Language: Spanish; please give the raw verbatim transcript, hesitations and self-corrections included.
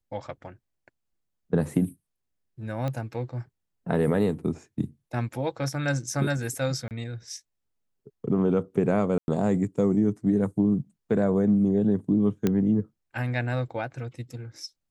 o Japón. Brasil. No, tampoco. Alemania, entonces sí. Tampoco, son las, son las de Estados Unidos. No me lo esperaba para nada que Estados Unidos tuviera fútbol, fuera buen nivel en fútbol femenino. Han ganado cuatro títulos.